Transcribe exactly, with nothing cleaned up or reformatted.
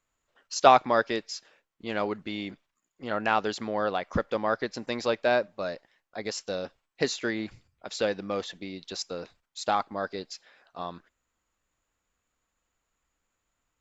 Stock markets, you know, would be, you know, now there's more like crypto markets and things like that, but I guess the history I've studied the most would be just the stock markets. Um,